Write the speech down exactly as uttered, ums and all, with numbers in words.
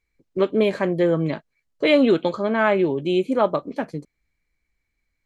รถเมล์คันเดิมเนี่ยก็ยังอยู่ตรงข้างหน้าอยู่ดีที่เราแบบไม่ตัดสิน